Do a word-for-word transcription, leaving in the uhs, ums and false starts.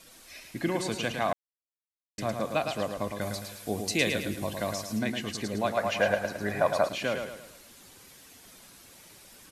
You can also check out type up That's Right Podcast or T A W Podcast and make sure to give a like and share as it really helps out the show.